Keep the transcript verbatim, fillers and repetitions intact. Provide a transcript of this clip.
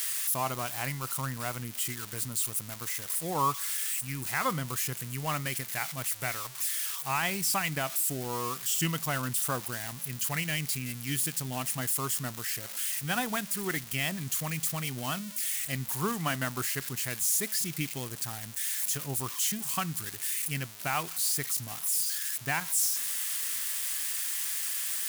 thought about adding recurring revenue to your business with a membership, or you have a membership and you want to make it that much better. I signed up for Stu McLaren's program in twenty nineteen and used it to launch my first membership. And then I went through it again in twenty twenty-one and grew my membership, which had sixty people at the time, to over two hundred in about six months. That's